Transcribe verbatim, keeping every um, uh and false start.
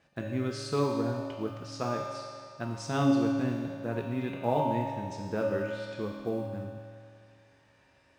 and he was so rapt with the sights and the sounds within that it needed all Nathan's endeavors to uphold him.